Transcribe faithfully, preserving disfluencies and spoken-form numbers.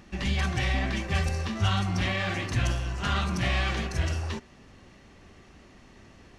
The Americas, America, America.